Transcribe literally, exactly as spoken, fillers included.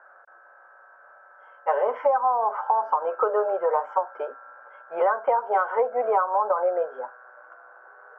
Référent en France en économie de la santé, il intervient régulièrement dans les médias.